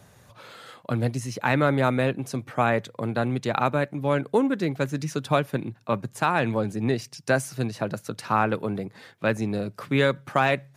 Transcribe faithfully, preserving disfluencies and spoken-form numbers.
Und wenn die sich einmal im Jahr melden zum Pride und dann mit dir arbeiten wollen, unbedingt, weil sie dich so toll finden, aber bezahlen wollen sie nicht. Das finde ich halt das totale Unding, weil sie eine Queer Pride